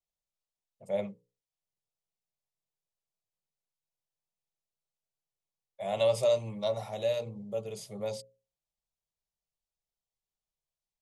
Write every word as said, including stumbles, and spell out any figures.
فاهم؟ يعني انا مثلا انا حاليا بدرس في ماس.